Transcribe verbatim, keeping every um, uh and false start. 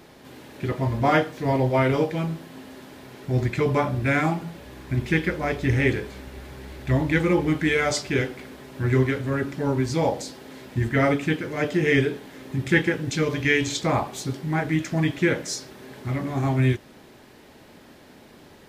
Get up on the bike, throttle wide open, hold the kill button down, and kick it like you hate it. Don't give it a wimpy ass kick or you'll get very poor results. You've got to kick it like you hate it and kick it until the gauge stops. It might be twenty kicks. I don't know how many.